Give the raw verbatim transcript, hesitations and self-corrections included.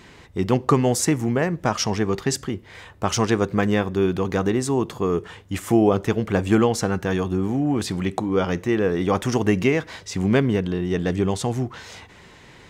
Et donc, commencez vous-même par changer votre esprit, par changer votre manière de, de regarder les autres. Euh, il faut interrompre la violence à l'intérieur de vous. Si vous voulez arrêter, il y aura toujours des guerres si vous-même, il y a de, il y a de la violence en vous.